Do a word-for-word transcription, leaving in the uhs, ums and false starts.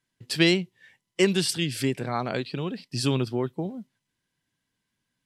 twee industrie-veteranen uitgenodigd. Die zo in het woord komen.